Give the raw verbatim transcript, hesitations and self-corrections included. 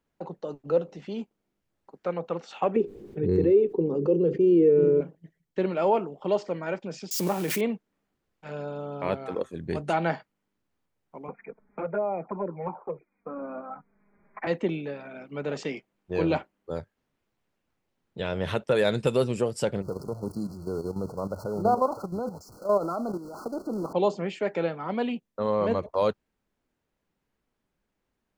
كنت اجرت فيه، كنت انا وثلاثه اصحابي من امم. ابتدائي، كنا اجرنا فيه آه، الترم الاول، وخلاص لما عرفنا السيستم راح لفين قعدت بقى آه في البيت. ودعناه. خلاص كده، فده يعتبر ملخص آه حياتي المدرسيه جامد. كلها. يعني حتى يعني انت دلوقتي مش واخد سكن، انت بتروح وتيجي يوم ما يكون عندك حاجه لا مهمه. بروح بنفسي، اه العملي حاجات اللي خلاص مفيش فيها كلام، عملي. انما ما مد بتقعدش.